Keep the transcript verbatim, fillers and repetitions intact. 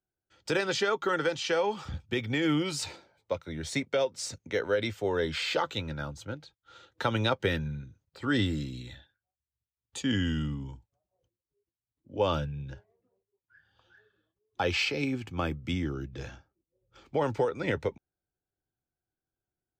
Today on the show, current events show, big news. Buckle your seatbelts. Get ready for a shocking announcement coming up in three, two, one. I shaved my beard. More importantly, or put